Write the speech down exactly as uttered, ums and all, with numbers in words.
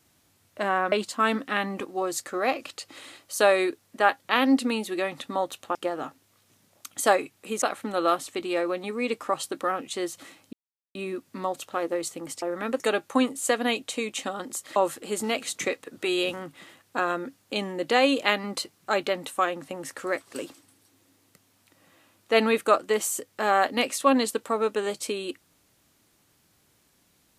um, daytime and was correct. So that and means we're going to multiply together. So here's that from the last video. When you read across the branches, you multiply those things together. Remember, got a zero point seven eight two chance of his next trip being um, in the day and identifying things correctly. Then we've got this uh, next one is the probability